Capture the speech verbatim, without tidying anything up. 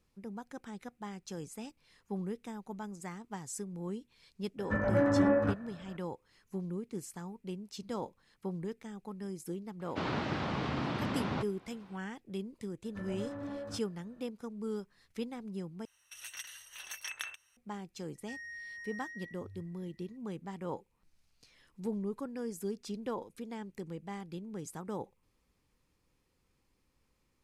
Đông Bắc cấp hai, cấp ba, trời rét, vùng núi cao có băng giá và sương muối, nhiệt độ từ chín đến mười hai độ, vùng núi từ sáu đến chín độ, vùng núi cao có nơi dưới năm độ. Các tỉnh từ Thanh Hóa đến Thừa Thiên Huế, chiều nắng đêm không mưa, phía Nam nhiều mây, ba trời rét, phía Bắc nhiệt độ từ mười đến mười ba độ. Vùng núi có nơi dưới chín độ, phía Nam từ mười ba đến mười sáu độ.